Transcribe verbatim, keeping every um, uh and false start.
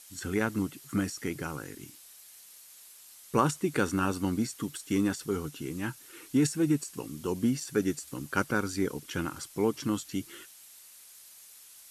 zhliadnuť v mestskej galérii. Plastika s názvom Výstup z tieňa svojho tieňa je svedectvom doby, svedectvom katarzie občana a spoločnosti,